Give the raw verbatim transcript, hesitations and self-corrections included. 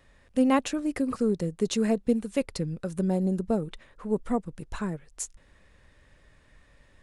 They naturally concluded that you had been the victim of the men in the boat, who were probably pirates.